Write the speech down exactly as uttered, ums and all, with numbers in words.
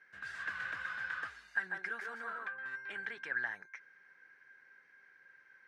Al micrófono, Enrique Blanc.